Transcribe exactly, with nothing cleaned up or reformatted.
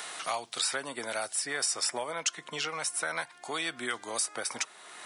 autor srednje generacije sa slovenačke književne scene, koji je bio gost pesničkog